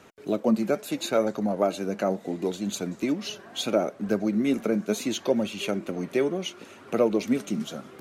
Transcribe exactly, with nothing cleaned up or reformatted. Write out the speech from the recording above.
La quantitat fixada com a base de càlcul dels incentius serà de vuit mil trenta-sis coma seixanta-vuit euros per al dos mil quinze.